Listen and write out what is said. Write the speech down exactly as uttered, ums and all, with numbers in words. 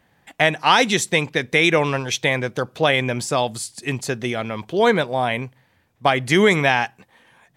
And I just think that they don't understand that they're playing themselves into the unemployment line by doing that.